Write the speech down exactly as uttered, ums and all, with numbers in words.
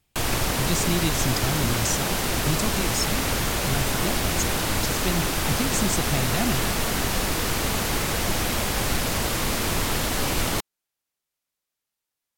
I just needed some time with myself. And it's okay to say that. And I forget that sometimes. It's been, I think, since the pandemic.